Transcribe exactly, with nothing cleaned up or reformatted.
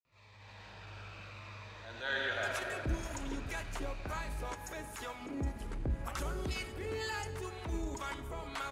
And there you have it. You get your price off, it's your move. I don't need real life to move. I'm from my